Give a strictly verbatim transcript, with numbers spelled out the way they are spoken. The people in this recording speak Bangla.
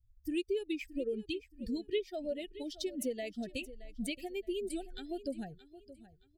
তৃতীয় বিস্ফোরণটি ধুবড়ী শহরের পশ্চিম জেলায় ঘটে, যেখানে তিনজন আহত হয়।